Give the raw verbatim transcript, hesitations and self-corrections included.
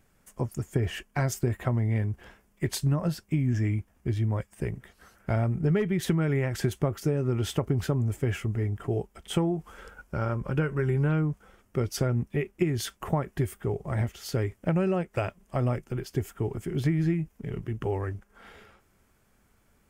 of the fish as they're coming in, it's not as easy as you might think. Um, there may be some early access bugs there that are stopping some of the fish from being caught at all. Um, I don't really know, but um, it is quite difficult, I have to say. And I like that. I like that it's difficult. If it was easy, it would be boring.